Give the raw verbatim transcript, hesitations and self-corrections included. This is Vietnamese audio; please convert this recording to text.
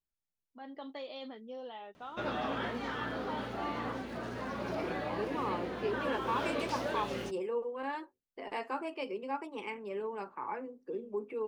Bên công ty em hình như là có một cái phòng riêng cho sếp á. Đúng rồi, kiểu như là có cái cái văn phòng vậy luôn á. À, có cái, cái kiểu như có cái nhà ăn vậy luôn, là khỏi kiểu buổi trưa